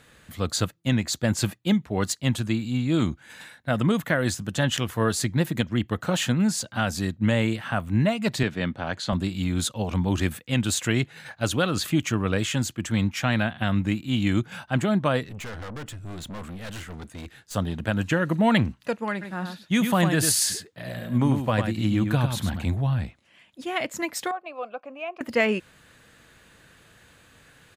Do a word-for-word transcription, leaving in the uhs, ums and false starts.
influx of inexpensive imports into the E U. Now, the move carries the potential for significant repercussions, as it may have negative impacts on the E U's automotive industry, as well as future relations between China and the E U. I'm joined by Ger Herbert, who is motoring editor with the Sunday Independent. Ger, good morning. Good morning, Pat. You, you find, find this uh, move by, by the E U gobsmacking. Why? Yeah, it's an extraordinary one. Look, in the end of the day,